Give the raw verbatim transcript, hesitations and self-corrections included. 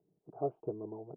It hushed him a moment.